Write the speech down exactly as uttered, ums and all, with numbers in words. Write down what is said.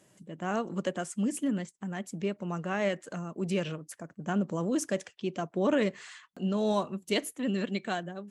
тебе, да, вот эта осмысленность, она тебе помогает э, удерживаться как-то, да, на плаву, искать какие-то опоры, но в детстве наверняка, да,